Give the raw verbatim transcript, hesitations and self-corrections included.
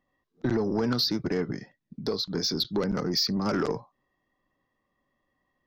Lo bueno si breve, dos veces bueno y si malo.